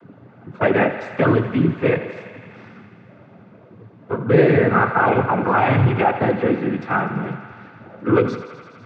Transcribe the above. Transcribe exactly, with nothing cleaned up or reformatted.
Saya still defense. But man, I, I, I'm glad you got that Jay-Z retirement. It looks